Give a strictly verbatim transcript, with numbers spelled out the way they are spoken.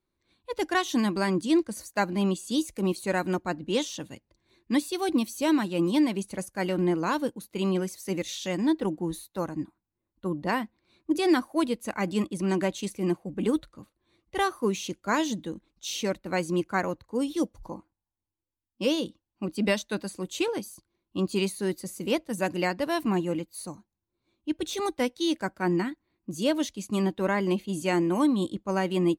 Эта крашеная блондинка с вставными сиськами все равно подбешивает, но сегодня вся моя ненависть раскаленной лавы устремилась в совершенно другую сторону. Туда, где находится один из многочисленных ублюдков, трахающий каждую, черт возьми, короткую юбку. «Эй, у тебя что-то случилось?» – интересуется Света, заглядывая в мое лицо. И почему такие, как она, девушки с ненатуральной физиономией и половиной